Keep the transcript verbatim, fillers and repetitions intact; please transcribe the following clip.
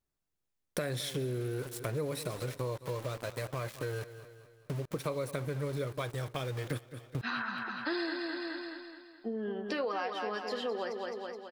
但是反正我小的时候和我爸打电话是我们不超过三分钟就要挂电话的那种。嗯，对我来说，就是我我我